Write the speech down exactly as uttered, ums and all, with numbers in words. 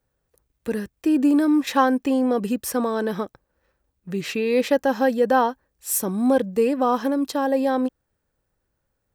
प्रतिदिनं शान्तिम् अभीप्समानः, विशेषतः यदा सम्मर्दे वाहनं चालयामि।